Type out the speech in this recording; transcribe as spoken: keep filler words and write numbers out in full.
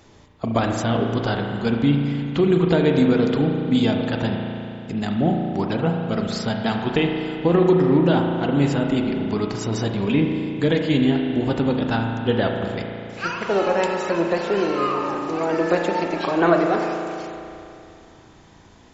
Abbaan isaa obbo Taarikuu Garbii tolli kutaa gadii baratu biyyaa baqatan. Inni ammoo boodarra barumsa isaa addaan kutee Horroo Guduruudhaa harmee isaatii fi obboloota isaa sadii waliin gara Keeniyaa buufata baqataa Dadaab dhufe. Buufata baqataa keessa guddachuun waan dubbachuuf xiqqoo nama dhiba.